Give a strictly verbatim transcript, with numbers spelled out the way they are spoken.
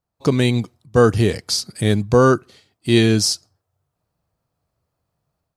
welcoming Bert Hicks. And Bert is